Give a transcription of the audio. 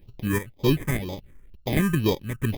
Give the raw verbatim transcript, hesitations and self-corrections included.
இந்திய, ஹொய்சாலா, பாண்டியா மற்றும்